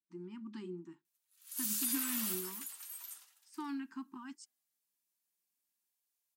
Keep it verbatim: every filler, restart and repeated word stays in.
Değil mi? Bu da indi. Tabii ki görmüyor. Sonra kapı aç.